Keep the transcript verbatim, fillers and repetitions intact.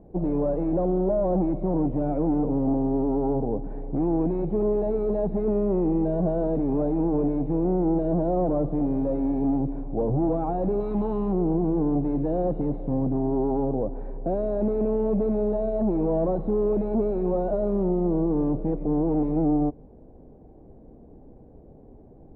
وإلى الله ترجع الأمور يولج الليل في النهار ويولج النهار في الليل وهو عليم بذات الصدور آمنوا بالله ورسوله وأنفقوا منه